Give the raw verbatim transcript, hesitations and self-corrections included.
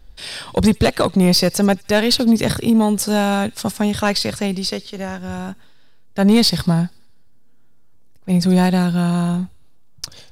op die plekken ook neerzetten. Maar daar is ook niet echt iemand uh, van, van je gelijk zegt, hé, hey, die zet je daar, uh, daar neer, zeg maar. Ik weet niet hoe jij daar... Uh...